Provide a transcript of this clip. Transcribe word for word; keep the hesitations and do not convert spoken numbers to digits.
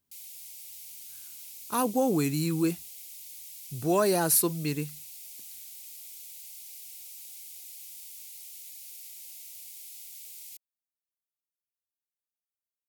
Agwọ were iwe bụọ ya asụ mmiri.